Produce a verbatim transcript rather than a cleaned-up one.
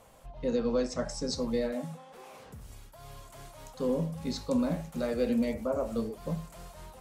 ये देखो भाई सक्सेस हो गया है। तो इसको मैं लाइब्रेरी में एक बार आप लोगों को